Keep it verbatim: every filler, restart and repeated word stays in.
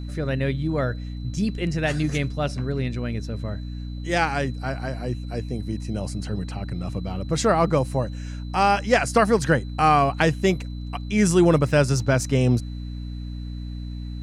Field, I know you are deep into that New Game Plus and really enjoying it so far. Yeah, I I I, I think V T Nelson's heard me talk enough about it, but sure, I'll go for it. Uh, yeah, Starfield's great. Uh, I think easily one of Bethesda's best games.